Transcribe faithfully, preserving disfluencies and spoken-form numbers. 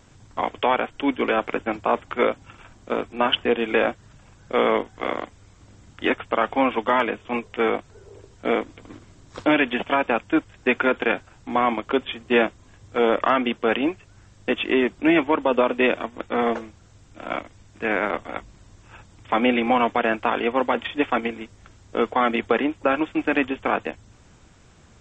autoarea studiului a prezentat că uh, nașterile uh, uh, extraconjugale sunt uh, uh, înregistrate atât de către mamă cât și de uh, ambii părinți. Deci e, nu e vorba doar de, uh, de uh, familii monoparentale, e vorba și de familii uh, cu ambii părinți, dar nu sunt înregistrate.